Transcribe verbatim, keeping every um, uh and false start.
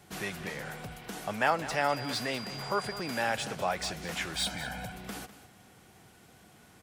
Big Bear, a mountain town whose name perfectly matched the bike's adventurous spirit.